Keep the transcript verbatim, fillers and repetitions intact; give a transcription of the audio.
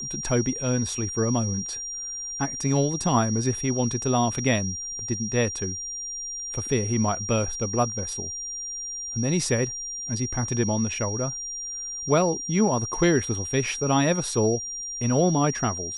looked at Toby earnestly for a moment, acting all the time as if he wanted to laugh again, but didn't dare to, for fear he might burst a blood vessel. And then he said, as he patted him on the shoulder, "Well, you are the queerest little fish that I ever saw in all my travels."